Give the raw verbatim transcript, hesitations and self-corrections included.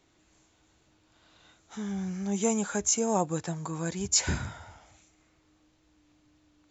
но я не хотела об этом говорить